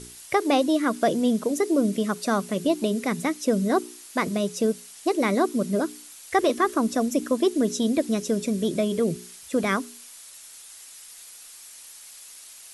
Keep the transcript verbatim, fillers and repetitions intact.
Các bé đi học vậy mình cũng rất mừng vì học trò phải biết đến cảm giác trường lớp, bạn bè chứ, nhất là lớp một nữa. Các biện pháp phòng chống dịch Covid mười chín được nhà trường chuẩn bị đầy đủ, chu đáo.